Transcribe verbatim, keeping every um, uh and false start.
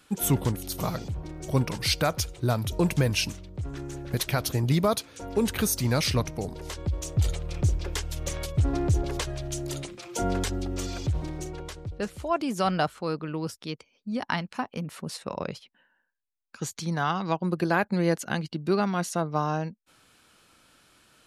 und Zukunftsfragen rund um Stadt, Land und Menschen. Mit Katrin Liebert und Christina Schlottbohm. Bevor die Sonderfolge losgeht, hier ein paar Infos für euch. Christina, warum begleiten wir jetzt eigentlich die Bürgermeisterwahlen?